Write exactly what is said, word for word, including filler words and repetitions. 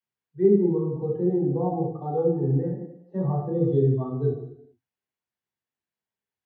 Bêguman gotinên bav û kalanên me, ev hatine ceribandin